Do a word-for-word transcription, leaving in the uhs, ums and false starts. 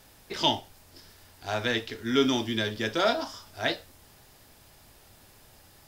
écran avec le nom du navigateur, ouais.